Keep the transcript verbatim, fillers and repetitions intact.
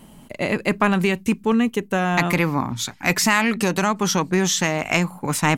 ε, επαναδιατύπωνε και τα... Ακριβώς. Εξάλλου και ο τρόπος ο οποίος ε, έχω, θα